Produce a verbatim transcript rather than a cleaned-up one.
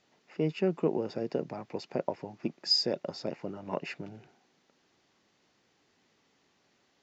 future growth was cited by prospects of a week set aside for the acknowledgement